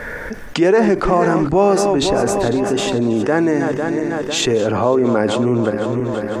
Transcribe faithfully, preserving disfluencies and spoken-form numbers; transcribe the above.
گره کارم باز بشه از طریق شنیدن شعرهای مجنون و